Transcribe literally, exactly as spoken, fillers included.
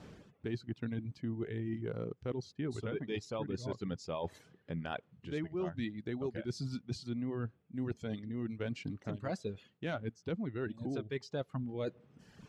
basically turn it into a uh, pedal steel. Which so I think they sell the awesome. system itself and not just they the will guitar? be. They will okay. be. This is this is a newer newer thing, newer invention. It's kind impressive. Of. Yeah, it's definitely very cool. It's a big step from what